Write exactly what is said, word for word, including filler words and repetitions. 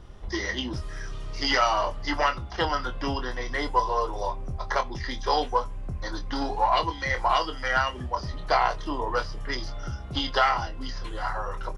Yeah, he was. He uh he wound up killing the dude in their neighborhood or a couple streets over, and the dude or other man, my other man, I don't really want to see, he died too. Or rest in peace. He died recently. I heard a couple